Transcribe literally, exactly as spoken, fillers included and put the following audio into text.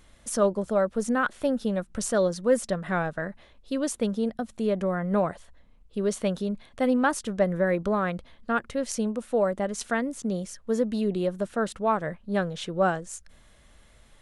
So Oglethorpe was not thinking of Priscilla's wisdom, however. He was thinking of Theodora North. He was thinking that he must have been very blind not to have seen before that his friend's niece was a beauty of the first water, young as she was.